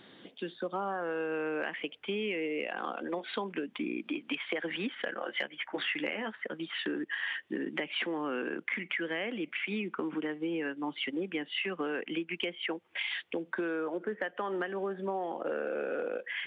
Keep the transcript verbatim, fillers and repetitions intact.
Ce sera euh, affecté à l'ensemble des, des, des services, alors services consulaires, services euh, d'action euh, culturelle, et puis, comme vous l'avez mentionné, bien sûr, euh, l'éducation. Donc, euh, on peut s'attendre malheureusement, euh,